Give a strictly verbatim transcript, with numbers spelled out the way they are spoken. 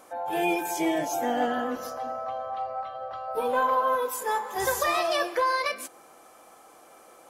It's just us. You know it's not the so same. When you're gonna